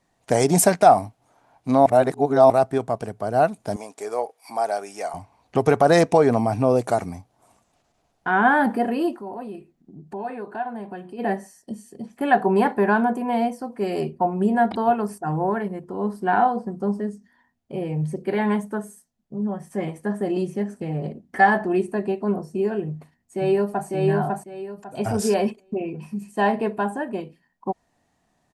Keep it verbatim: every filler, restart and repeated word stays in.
Tajín saltado. No, haré grado rápido para preparar. También quedó maravillado. Lo preparé de pollo nomás, no de carne. Ah, qué rico. Oye, pollo, carne, cualquiera. Es, es, es que la comida peruana tiene eso que combina todos los sabores de todos lados. Entonces eh, se crean estas, no sé, estas delicias que cada turista que he conocido le- se ha ido fascinado. Eso sí, As- hay- ¿sabes qué pasa? Que